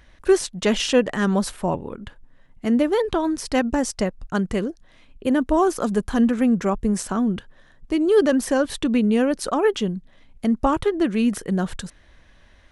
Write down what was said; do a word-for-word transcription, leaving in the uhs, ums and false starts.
Chris gestured Amos forward, and they went on step by step until, in a pause of the thundering dropping sound, they knew themselves to be near its origin and parted the reeds enough to